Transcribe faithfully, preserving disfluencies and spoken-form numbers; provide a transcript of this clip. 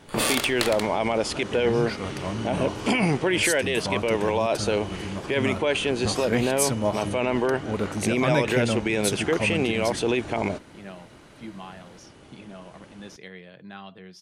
features I, I might have skipped over. I'm pretty sure I did skip over a lot, so if you have any questions, just let me know. My phone number and email address will be in the description. You can also leave a comment. You know, a few miles, you know, in this area. Now there's